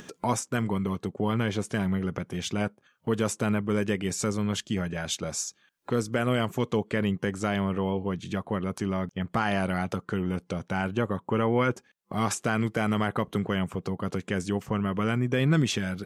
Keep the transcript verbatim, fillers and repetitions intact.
Azt nem gondoltuk volna, és az tényleg meglepetés lett, hogy aztán ebből egy egész szezonos kihagyás lesz. Közben olyan fotók keringtek Zionról, hogy gyakorlatilag ilyen pályára álltak körülötte a tárgyak, akkora volt. Aztán utána már kaptunk olyan fotókat, hogy kezd jó formában lenni, de én nem is erre,